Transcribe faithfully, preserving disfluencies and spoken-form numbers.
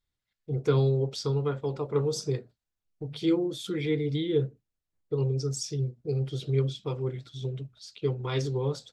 Então, opção não vai faltar para você. O que eu sugeriria, pelo menos assim, um dos meus favoritos, um dos que eu mais gosto,